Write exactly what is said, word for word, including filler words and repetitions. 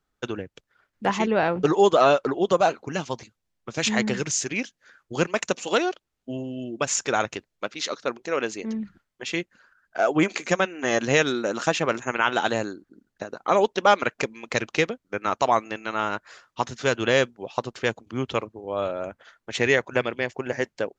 دولاب. ده ماشي. حلو قوي. الاوضه الاوضه بقى كلها فاضيه، ما فيهاش حاجه امم. غير السرير وغير مكتب صغير وبس كده، على كده ما فيش اكتر من كده ولا زياده. امم. ماشي. آه، ويمكن كمان اللي هي الخشبه اللي احنا بنعلق عليها البتاع ده. انا اوضتي بقى مركب مكركبه، لان طبعا ان انا حاطط فيها دولاب وحاطط فيها كمبيوتر ومشاريع كلها مرميه في كل حته،